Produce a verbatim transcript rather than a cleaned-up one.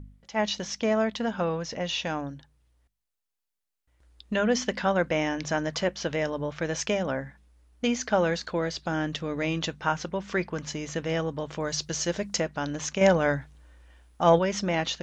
Attach the scaler to the hose as shown. Notice the color bands on the tips available for the scaler. These colors correspond to a range of possible frequencies available for a specific tip on the scaler. Always match the